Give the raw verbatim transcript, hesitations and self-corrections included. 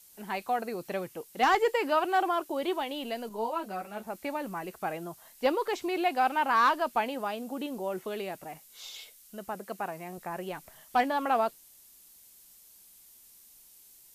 ഹൈക്കോടതി ഉത്തരവിട്ടു. രാജ്യത്തെ ഗവർണർമാർക്ക് ഒരു പണിയില്ലെന്ന് ഗോവ ഗവർണർ സത്യപാൽ മാലിക് പറയുന്നു. ജമ്മു കശ്മീരിലെ ഗവർണർ ആകെ പണി വൈൻകുടിയും ഗോൾഫ് കളിയാത്രേ. എന്ന് പതുക്കെ പറ, ഞങ്ങൾക്ക് അറിയാം. പണ്ട് നമ്മുടെ